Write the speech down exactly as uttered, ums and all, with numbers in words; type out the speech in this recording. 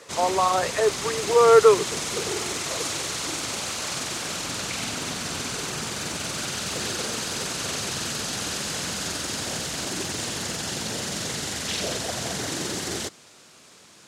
I lie every word of it.